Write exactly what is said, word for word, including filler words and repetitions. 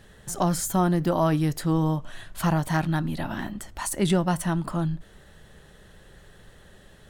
از آستان دعای تو فراتر نمی روند، پس اجابتم کن.